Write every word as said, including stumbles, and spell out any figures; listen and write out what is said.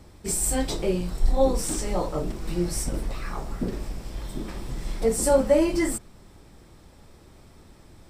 is such a wholesale abuse of power. And so they desire